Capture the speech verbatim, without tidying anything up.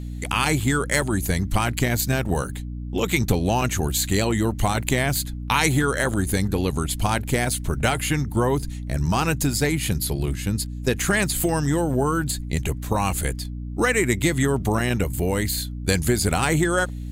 I Hear Everything Podcast Network. Looking to launch or scale your podcast? I Hear Everything delivers podcast production, growth, and monetization solutions that transform your words into profit. Ready to give your brand a voice? Then visit I Hear Everything.